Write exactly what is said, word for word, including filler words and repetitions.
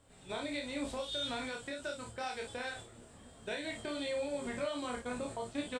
ನನಗೆ ನೀವು ಸೋತ್ರೆ ನನಗೆ ಅತ್ಯಂತ ದುಃಖ ಆಗುತ್ತೆ. ದಯವಿಟ್ಟು ನೀವು ವಿಡ್ರಾ ಮಾಡ್ಕೊಂಡು ಪಕ್ಷ